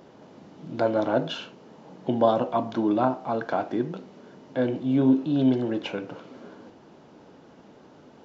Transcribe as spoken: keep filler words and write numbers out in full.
Danaraj, Umar Abdullah Al Khatib, and Eu Yee Ming Richard.